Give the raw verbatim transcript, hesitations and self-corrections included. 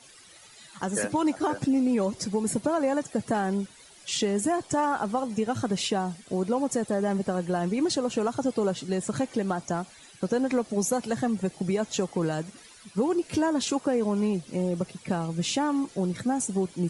אז הסיפור נקרא פנימיות, והוא מספר על ילד קטן, שזה עתה עבר דירה חדשה, הוא עוד לא מוצא את הידיים ואת הרגליים, ואמא שלו שולחת אותו לשחק למטה, נותנת לו פרוסת לחם וקוביית שוקולד, והוא נקלע לשוק העירוני אה, בכיכר, ושם הוא נכנס והוא